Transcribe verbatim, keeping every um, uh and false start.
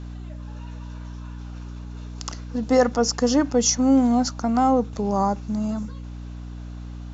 сбер подскажи почему у нас каналы платные